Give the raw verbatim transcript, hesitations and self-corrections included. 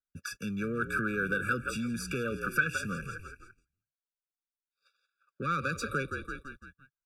in your career that helped you scale professionally? Wow, that's a great